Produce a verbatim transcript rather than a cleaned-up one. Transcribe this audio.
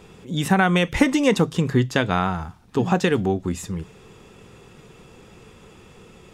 이 사람의 패딩에 적힌 글자가 또 화제를 모으고 있습니다.